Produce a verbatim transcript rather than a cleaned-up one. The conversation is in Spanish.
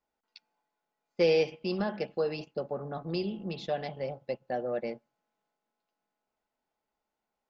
Se estima que fue visto por unos mil millones de espectadores.